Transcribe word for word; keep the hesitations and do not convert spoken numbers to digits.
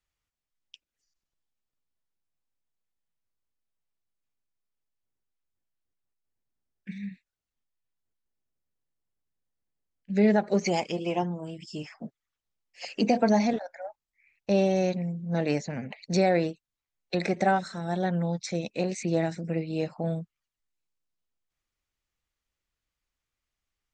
¿Verdad? O sea, él era muy viejo. ¿Y te acordás del otro? Eh, no olvidé su nombre. Jerry, el que trabajaba en la noche, él sí era súper viejo.